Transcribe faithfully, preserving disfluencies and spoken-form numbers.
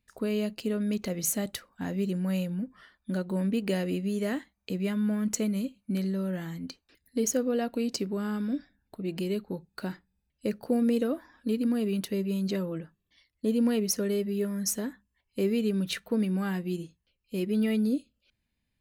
kweya kilomita bisatu abiri mu emu nga gombi ga bibira ebya montane ne lowland. Lisobola kuyitibwamu ku bigere kwokka. Ekkuumiro lirimu ebintu eby'enjawulo. Lirimu ebisolo ebiyonsa ebiri mu kikumi mu abiri, ebinyonyi